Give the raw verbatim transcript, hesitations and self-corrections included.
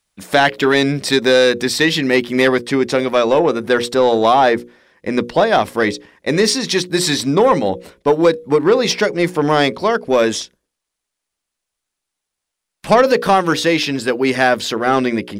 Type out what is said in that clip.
factor into the decision-making there with Tua Tagovailoa that they're still alive in the playoff race. And this is just, this is normal. But what, what really struck me from Ryan Clark was part of the conversations that we have surrounding the